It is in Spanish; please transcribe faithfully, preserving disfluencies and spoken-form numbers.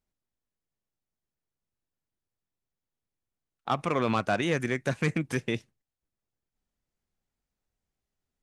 Ah, pero lo mataría directamente.